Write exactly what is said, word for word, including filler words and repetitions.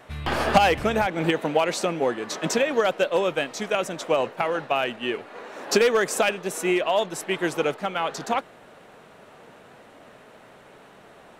Hi, Clint Haglund here from Waterstone Mortgage, and today we're at the O Event two thousand twelve, powered by you. Today we're excited to see all of the speakers that have come out to talk